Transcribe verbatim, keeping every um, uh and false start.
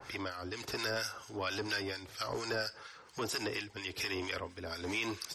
بما علمتنا وعلمنا ينفعنا وزدنا علما يا كريم يا رب العالمين.